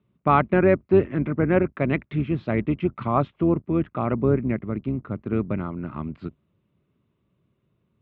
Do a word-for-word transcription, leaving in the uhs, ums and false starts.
Partner app تہٕ entrepreneur connect ہِشہِ سائٹہٕ چھِ خاص طور پٲٹھۍ کارٕبٲرۍ نیٹ ورکنگ خٲطرٕ بناونہٕ آمٕژ۔